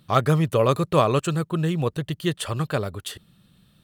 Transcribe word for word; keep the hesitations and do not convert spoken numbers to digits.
ଆଗାମୀ ଦଳଗତ ଆଲୋଚନାକୁ ନେଇ ମୋତେ ଟିକିଏ ଛନକା ଲାଗୁଛି।